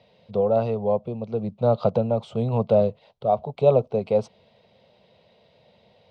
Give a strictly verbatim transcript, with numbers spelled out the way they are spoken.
दौड़ा है वहाँ पे मतलब इतना खतरनाक स्विंग होता है, तो आपको क्या लगता है कैसे?